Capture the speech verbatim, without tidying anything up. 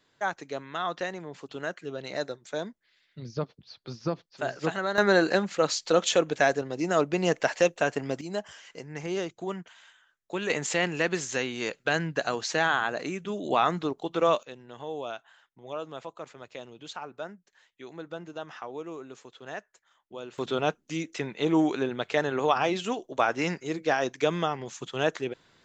تجمعه تاني من فوتونات لبني ادم، فاهم؟ بالظبط بالظبط ف- بالظبط فاحنا بقى نعمل الانفراستراكشر بتاعت المدينه او البنيه التحتيه بتاعت المدينه، ان هي يكون كل انسان لابس زي بند او ساعه على ايده، وعنده القدره ان هو بمجرد ما يفكر في مكان ويدوس على البند، يقوم البند ده محوله لفوتونات، والفوتونات دي تنقله للمكان اللي هو عايزه، وبعدين يرجع يتجمع من فوتونات لبني